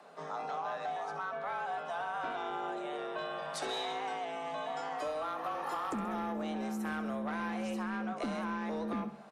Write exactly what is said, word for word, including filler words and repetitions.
I'm gonna lose my brother, yeah. Twin. Who I'm gonna call when it's time to ride? Who gon'